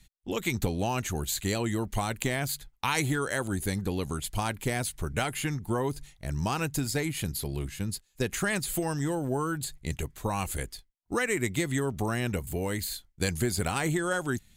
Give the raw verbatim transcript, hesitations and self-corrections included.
Looking to launch or scale your podcast? I Hear Everything delivers podcast production, growth, and monetization solutions that transform your words into profit. Ready to give your brand a voice? Then visit I Hear Everything.